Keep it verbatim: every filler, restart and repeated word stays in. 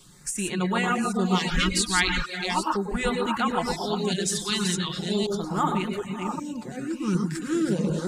See, and the way I'm moving my hips right, I for real think I'm a whole Venezuelan, a whole Colombian. Like, mm, good.